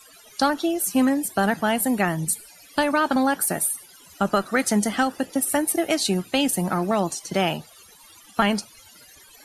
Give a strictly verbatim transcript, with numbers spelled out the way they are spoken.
Donkeys, Humans, Butterflies, and Guns by Robin Alexis, a book written to help with the sensitive issue facing our world today. Find